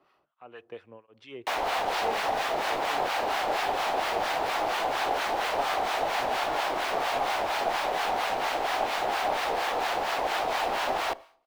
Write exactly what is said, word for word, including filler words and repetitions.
ale tehnologiei.